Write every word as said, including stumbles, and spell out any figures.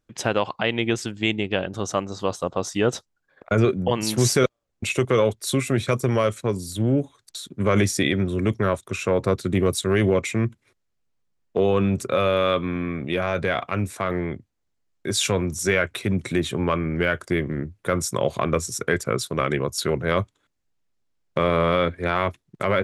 gibt halt auch einiges weniger Interessantes, was da passiert. Also ich muss Und ja ein Stück weit auch zustimmen. Ich hatte mal versucht, weil ich sie eben so lückenhaft geschaut hatte, die mal zu rewatchen. Und ähm, ja, der Anfang ist schon sehr kindlich und man merkt dem Ganzen auch an, dass es älter ist von der Animation her. Äh, ja, aber